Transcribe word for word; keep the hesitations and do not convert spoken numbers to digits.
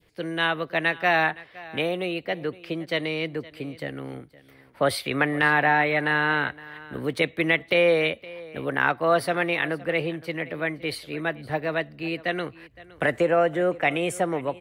స్తున్నావు కనుక నేను ఇక దుఃఖించనే దుఃఖించను. ఓ శ్రీమన్నారాయణ, నువ్వు చెప్పినట్టే నువ్వు నా కోసమని అనుగ్రహించినటువంటి శ్రీమద్భగవద్గీతను ప్రతిరోజు కనీసము